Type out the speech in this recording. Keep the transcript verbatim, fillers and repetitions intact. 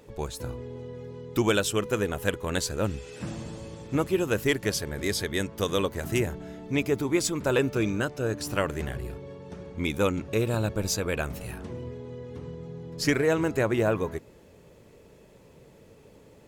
puesto. Tuve la suerte de nacer con ese don. No quiero decir que se me diese bien todo lo que hacía, ni que tuviese un talento innato extraordinario. Mi don era la perseverancia. Si realmente había algo que